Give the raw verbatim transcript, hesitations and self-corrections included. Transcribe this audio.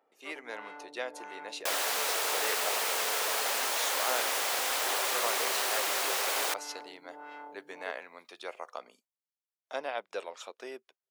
كثير من المنتجات اللي نشأت بطريقة السؤال ترى ليش هذه هي الطريقة السليمة لبناء المنتج الرقمي؟ أنا عبد الله الخطيب